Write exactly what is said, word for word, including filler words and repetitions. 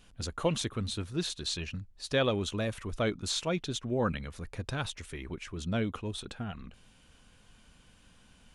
As a consequence of this decision, Stella was left without the slightest warning of the catastrophe which was now close at hand.